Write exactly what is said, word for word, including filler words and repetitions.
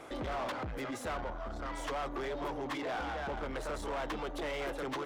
Bibi Samo, swagwe mahubira. Mope mesa so adi mo chain atembura.